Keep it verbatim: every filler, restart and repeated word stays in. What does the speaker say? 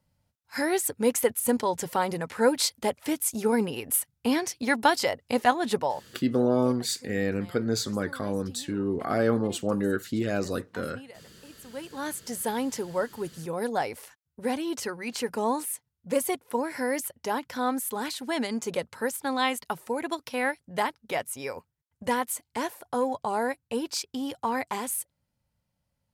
Hers makes it simple to find an approach that fits your needs and your budget, if eligible. He belongs, and I'm putting this in my column too. I almost wonder if he has like the... It's weight loss designed to work with your life. Ready to reach your goals? Visit forhers.com slash women to get personalized, affordable care that gets you. That's F O R H E R S